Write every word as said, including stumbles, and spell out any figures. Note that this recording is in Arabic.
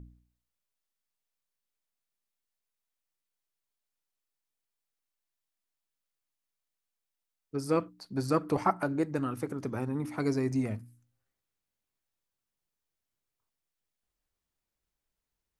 بالظبط بالظبط، وحقك جدا على فكرة تبقى اناني في حاجة زي دي يعني.